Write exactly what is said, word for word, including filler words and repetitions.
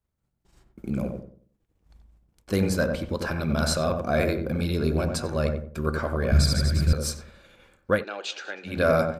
you know, things that people tend to mess up, I immediately went to like the recovery aspect, because right now it's trendy to